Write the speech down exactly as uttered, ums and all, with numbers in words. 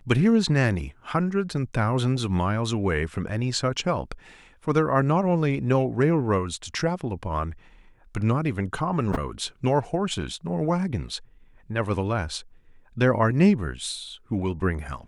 But here is Nanny, hundreds and thousands of miles away from any such help, for there are not only no railroads to travel upon, but not even common roads, nor horses, nor wagons. Nevertheless, there are neighbors who will bring help.